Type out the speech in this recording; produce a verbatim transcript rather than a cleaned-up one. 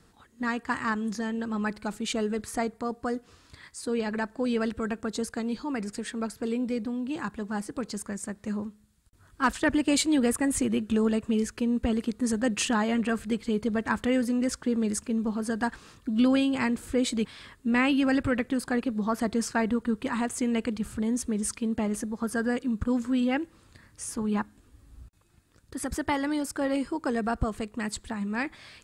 Nykaa, Amazon, Mamaearth का official website purple. सो ये अगर आपको ये वाली प्रोडक्ट परचेस करनी हो, मैं डिस्क्रिप्शन बॉक्स पे लिंक दे दूंगी, आप लोग वहाँ से परचेस कर सकते हो। After application you guys can see the glow, like मेरी स्किन पहले कितनी ज़्यादा ड्राई एंड रफ दिख रही थी, but after using this cream मेरी स्किन बहुत ज़्यादा ग्लोइंग एंड फ्रेश दिख। मैं ये वाले प्रोडक्ट यूज़ करके बहुत सेटिस्फाइड हूँ, क्योंकि I have seen like a difference, मेरी स्किन पहले से बहुत ज़्यादा इंप्रूव हुई है। सो या तो सबसे पहले मैं यूज़ कर रही हूँ कलर बार परफेक्ट मैच प्राइमर।